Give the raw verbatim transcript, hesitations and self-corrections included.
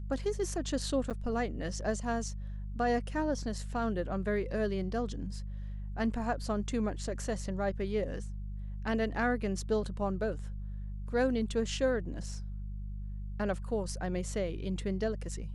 But his is such a sort of politeness as has, by a callousness founded on very early indulgence, and perhaps on too much success in riper years, and an arrogance built upon both, grown into assuredness, and of course I may say into indelicacy.